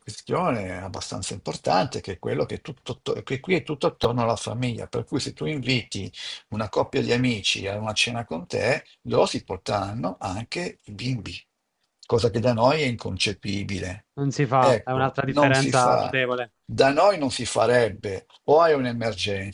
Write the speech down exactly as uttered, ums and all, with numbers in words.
questione abbastanza importante, che è quello che, tutto, atto- che qui è tutto attorno alla famiglia, per cui se tu inviti una coppia di amici a una cena con te, loro si porteranno anche i bimbi, cosa che da noi è inconcepibile. Non si fa, è Ecco, un'altra non si differenza fa. notevole. Da noi non si farebbe, o hai un'emergenza